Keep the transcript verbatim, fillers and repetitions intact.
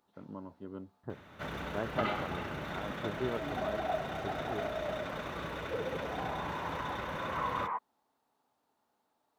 Ich dann immer noch hier bin. Nein, kann ich nicht. Ich verstehe, was du meinst.